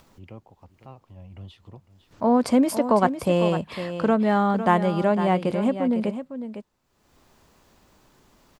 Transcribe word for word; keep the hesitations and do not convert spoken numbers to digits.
이럴 것 같다. 그냥 이런 식으로. 어, 재밌을 어, 것 재밌을 같아. 것 같아. 그러면 나는 그러면 이런 나는 이야기를 이런 해보는 이야기를 게 해보는 게